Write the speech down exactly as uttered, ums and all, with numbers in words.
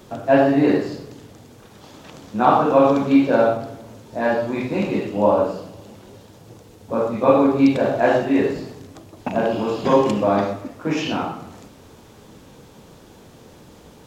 as it is. Not the Bhagavad Gita as we think it was, but the Bhagavad Gita as it is, as it was spoken by Krishna.